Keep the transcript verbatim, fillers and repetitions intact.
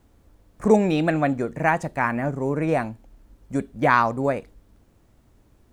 พรุ่งนี้มันวันหยุดราชการนะรู้เรียงหยุดยาวด้วย